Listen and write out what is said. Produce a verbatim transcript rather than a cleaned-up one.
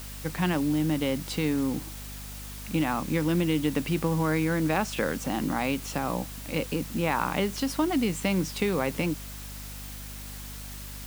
you're kind of limited to, you know, you're limited to the people who are your investors in, right? So, it, it yeah, it's just one of these things, too. I think